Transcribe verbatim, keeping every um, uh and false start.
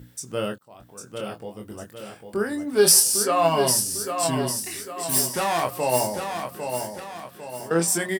It's the Clockwork the Chapel. They'll be like, the bring like, this song, song to Starfall. Starfall. We're singing